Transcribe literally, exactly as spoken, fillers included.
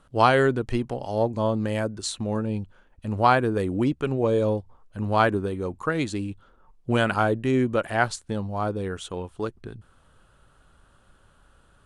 Why are the people all gone mad this morning? And why do they weep and wail? And why do they go crazy? When I do but ask them why they are so afflicted.